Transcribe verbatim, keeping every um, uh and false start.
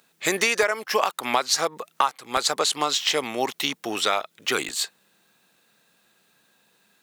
ہندی دھرم چھُ اکھ مذہب اتھ مذہبس منٛز چھےٚ مورتی پوٗزا جٲیز